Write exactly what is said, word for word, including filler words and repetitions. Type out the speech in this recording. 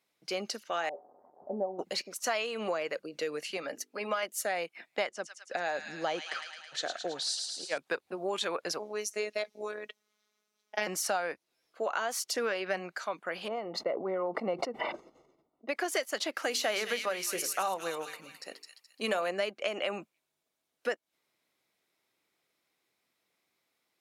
identify it in the same way that we do with humans. We might say that's a uh, lake water, or, you know, but the water is always there, that word. And so for us to even comprehend that we're all connected, because it's such a cliche, everybody says, oh, we're all connected, you know, and they, and, and, but